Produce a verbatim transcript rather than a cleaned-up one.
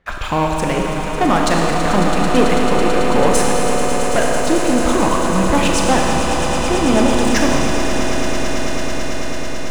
Heartily, though my gentle comedy feeling for you, of course, but keeping Park, my precious friend, gave me a lot of trouble.